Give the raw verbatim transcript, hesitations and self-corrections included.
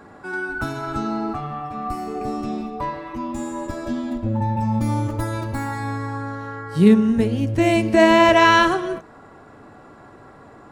You may think that I'm